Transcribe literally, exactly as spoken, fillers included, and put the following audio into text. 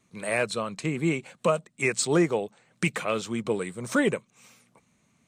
ads on T V, but it's legal because we believe in freedom.